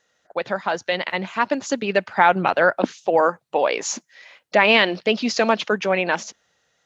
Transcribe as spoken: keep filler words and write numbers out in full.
with her husband and happens to be the proud mother of four boys. Diane, thank you so much for joining us.